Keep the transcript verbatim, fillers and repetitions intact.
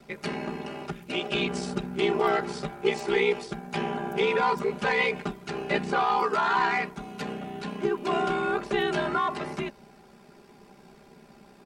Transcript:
He eats, he works, he sleeps, he doesn't think it's all right. He works in an office.